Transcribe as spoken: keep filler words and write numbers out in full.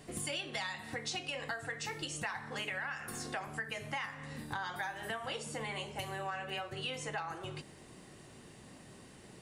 Save that for chicken or for turkey stock later on, so don't forget that. Uh, rather than wasting anything, we want to be able to use it all. And you can